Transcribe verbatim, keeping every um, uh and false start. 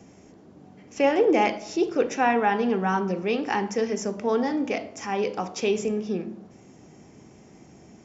Failing that he could try running around the rink until his opponent get tired of chasing him